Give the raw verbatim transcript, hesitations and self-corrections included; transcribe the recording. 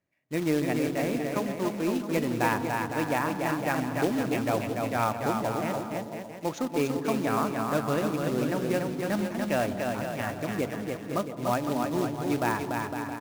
Nếu như ngành y tế không thu phí gia đình bà với giá năm trăm bốn mươi nghìn đồng cho bốn mẫu test, một số tiền không nhỏ đối với những người nông dân năm tháng trời ở nhà chống dịch mất mọi nguồn thu như bà.